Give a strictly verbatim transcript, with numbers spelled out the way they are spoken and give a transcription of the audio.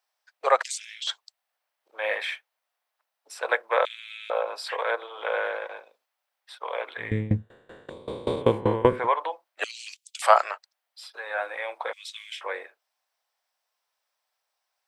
دورك تسأل. ماشي. أسألك بقى سؤال سؤال إيه جغرافيا برضه؟ يلا اتفقنا. بس يعني إيه ممكن يبقى صعب شوية.